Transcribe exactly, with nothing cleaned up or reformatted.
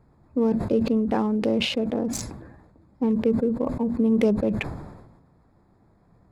were taking down their shutters and people were opening their bedrooms.